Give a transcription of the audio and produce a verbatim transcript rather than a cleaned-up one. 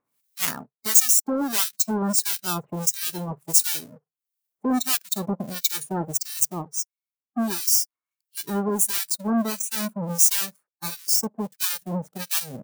Now, does he still want two ensuite bathrooms leading off this room? The interpreter didn't need to refer this to his boss. Yes, he always likes one bathroom for himself and a separate one for his companion.